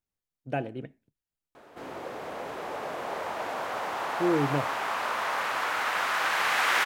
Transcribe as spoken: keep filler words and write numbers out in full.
Dale, dime. Uy, no.